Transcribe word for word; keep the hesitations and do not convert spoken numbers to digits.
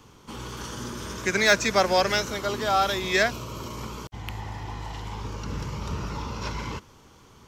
कितनी अच्छी परफॉर्मेंस निकल के आ रही है।